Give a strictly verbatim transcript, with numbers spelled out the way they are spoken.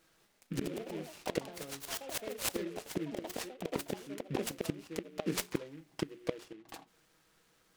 Explain to the patient